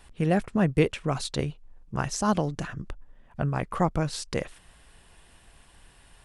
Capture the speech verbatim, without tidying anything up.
He left my bit rusty, my saddle damp, and my crupper stiff.